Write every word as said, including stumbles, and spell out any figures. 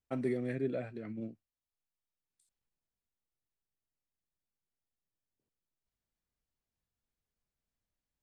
عند جماهير الاهلي عموما.